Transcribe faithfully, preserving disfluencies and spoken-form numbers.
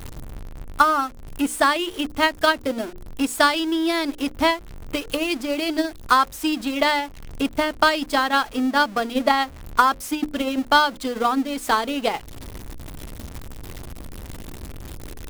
हां ईसाई इत्थै घट्ट न, ईसाई निं हैन इत्थै ते एह् जेह्ड़े न आपसी जेह्ड़ा ऐ इत्थै भाईचारा इंदा बने दा ऐ, आपसी प्रेम भाव च रौंह्दे सारे गै।